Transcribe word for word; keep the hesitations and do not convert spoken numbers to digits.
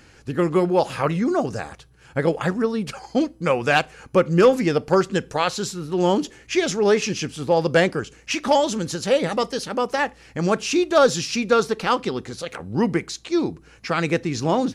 They're going to go, well, how do you know that? I go, I really don't know that. But Milvia, the person that processes the loans, she has relationships with all the bankers. She calls them and says, hey, how about this? How about that? And what she does is she does the calculus. It's like a Rubik's Cube trying to get these loans.